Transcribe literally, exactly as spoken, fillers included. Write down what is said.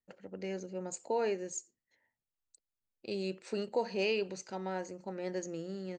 pra poder resolver umas coisas, e fui em correio buscar umas encomendas minhas.